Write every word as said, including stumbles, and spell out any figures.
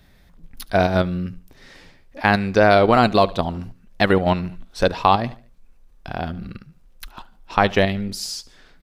Um, and uh, when I'd logged on, everyone said hi. Um, hi, James.